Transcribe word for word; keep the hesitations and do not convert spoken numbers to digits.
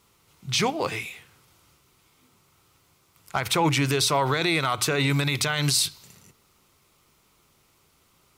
joy. I've told you this already, and I'll tell you many times